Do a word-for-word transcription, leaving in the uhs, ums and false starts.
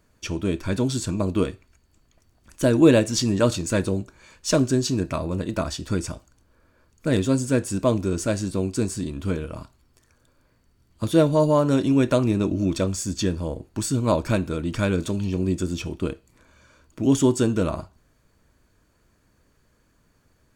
球队台中市城棒队在未来之星的邀请赛中象征性的打完了一打席退场，那也算是在职棒的赛事中正式隐退了啦。啊，虽然花花呢因为当年的五虎将事件吼不是很好看的离开了中信兄弟这支球队，不过说真的啦，